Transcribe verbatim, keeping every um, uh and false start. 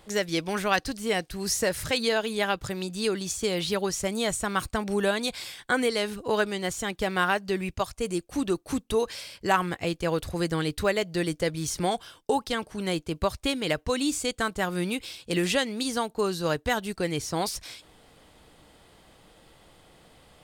Xavier, bonjour à toutes et à tous. Frayeur hier après-midi au lycée Giraussani à Saint-Martin-Boulogne. Un élève aurait menacé un camarade de lui porter des coups de couteau. L'arme a été retrouvée dans les toilettes de l'établissement. Aucun coup n'a été porté, mais la police est intervenue et le jeune mis en cause aurait perdu connaissance.